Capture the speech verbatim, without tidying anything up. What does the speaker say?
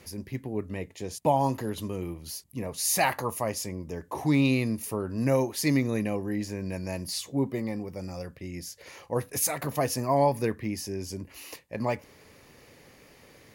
and people would make just bonkers moves, you know, sacrificing their queen for no seemingly no reason and then swooping in with another piece, or sacrificing all of their pieces and and like